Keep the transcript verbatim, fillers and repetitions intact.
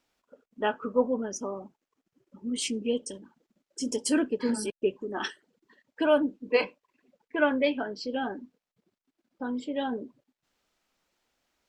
나 그거 보면서 너무 신기했잖아. 진짜 저렇게 될 수 있겠구나. 그런데 그런데 현실은 현실은